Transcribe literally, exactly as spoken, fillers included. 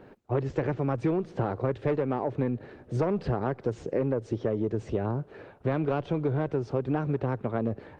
Heute ist der Reformationstag, heute fällt er mal auf einen Sonntag, das ändert sich ja jedes Jahr. Wir haben gerade schon gehört, dass es heute Nachmittag noch eine